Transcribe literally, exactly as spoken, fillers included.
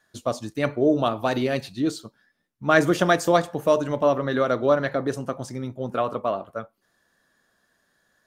espaço de tempo, ou uma variante disso, mas vou chamar de sorte por falta de uma palavra melhor agora, minha cabeça não está conseguindo encontrar outra palavra, tá?